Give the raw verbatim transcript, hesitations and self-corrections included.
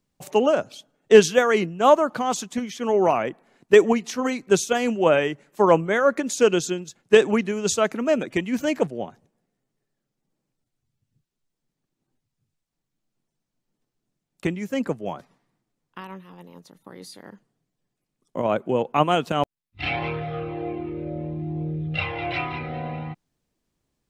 off the list. Is there another constitutional right that we treat the same way for American citizens that we do the Second Amendment? Can you think of one? Can you think of one? I don't have an answer for you, sir. All right, well, I'm out of time.